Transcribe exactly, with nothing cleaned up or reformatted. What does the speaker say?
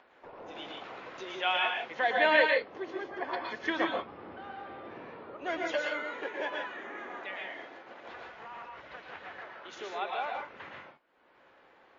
He's right behind it. Just choose him. No, two. You still alive, dog?